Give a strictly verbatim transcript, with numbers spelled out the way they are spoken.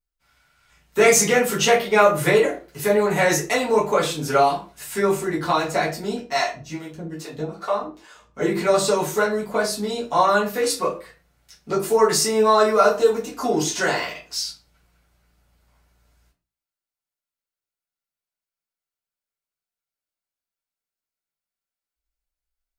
Thanks again for checking out Vader. If anyone has any more questions at all, feel free to contact me at jimmy pemberton dot com, or you can also friend request me on Facebook. Look forward to seeing all you out there with your cool strangs.